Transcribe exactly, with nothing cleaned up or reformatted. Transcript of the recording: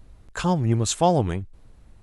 Come, you must follow me.